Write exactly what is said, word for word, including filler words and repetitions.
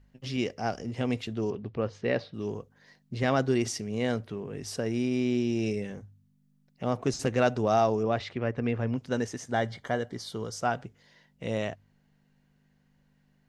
de, a- realmente do, do processo do, de amadurecimento, isso aí é uma coisa gradual. Eu acho que vai também vai muito da necessidade de cada pessoa, sabe?